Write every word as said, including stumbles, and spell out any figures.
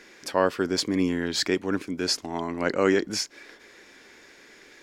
guitar for this many years, skateboarding for this long. Like, oh yeah, this